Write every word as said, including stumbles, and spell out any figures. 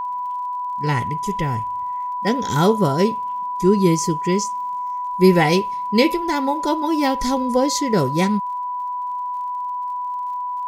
là Đức Chúa Trời, Đấng ở với Chúa Giêsu Christ. Vì vậy, nếu chúng ta muốn có mối giao thông với sứ đồ Giăng,